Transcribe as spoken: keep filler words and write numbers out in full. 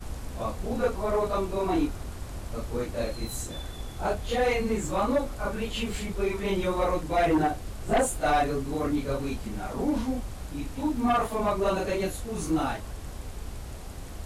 Покуда к воротам дома не... какой-то офицер. Отчаянный звонок, обличивший появление у ворот барина, заставил дворника выйти наружу, и тут Марфа могла наконец узнать,